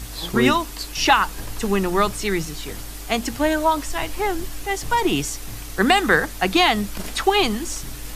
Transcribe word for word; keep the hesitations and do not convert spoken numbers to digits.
Sweet. Real shot to win a World Series this year and to play alongside him as buddies. Remember, again, Twins